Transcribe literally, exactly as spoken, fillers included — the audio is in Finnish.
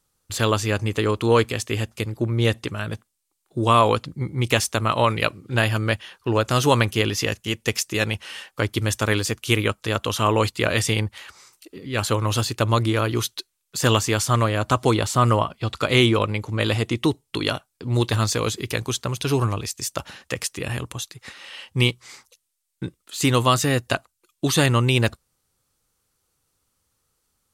sellaisia, että niitä joutuu oikeasti hetken niin kuin miettimään, että wow, että mikäs tämä on. Ja näinhän me luetaan suomenkielisiä tekstiä, niin kaikki mestarilliset kirjoittajat osaa loihtia esiin. Ja se on osa sitä magiaa just sellaisia sanoja ja tapoja sanoa, jotka ei ole niin kuin meille heti tuttuja. Muutenhan se olisi ikään kuin tämmöistä journalistista tekstiä helposti. Niin siinä on vaan se, että usein on niin, että